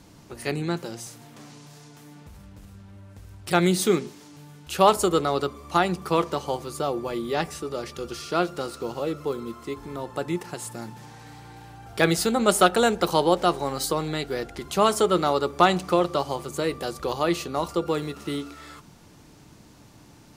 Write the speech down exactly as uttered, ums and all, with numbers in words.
غنیمت است. کمیسیون چهارصد و نود و پنج کارت حافظه و صد و هشتاد و شش دستگاه های بایومتریک ناپدید هستند. کمیسیون مستقل انتخابات افغانستان میگوید که چهارصد و نود و پنج کارت حافظه دستگاه های شناخت بایومتریک